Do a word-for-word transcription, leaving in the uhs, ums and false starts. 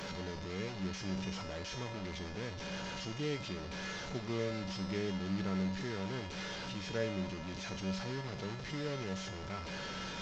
분에게 예수님께서 말씀하고 계신데, 두 개의 길 혹은 두 개의 문이라는 표현은 이스라엘 민족이 자주 사용하던 표현이었습니다.